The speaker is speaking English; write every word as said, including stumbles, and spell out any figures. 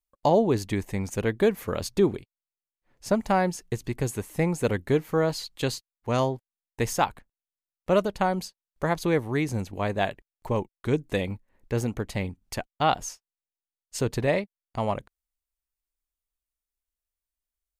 always do things that are good for us, do we? Sometimes it's because the things that are good for us just, well, they suck. But other times, perhaps we have reasons why that, quote, good thing doesn't pertain to us. So today, I want to